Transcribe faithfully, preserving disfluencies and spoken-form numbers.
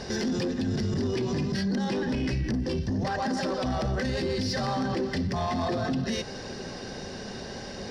What a celebration on the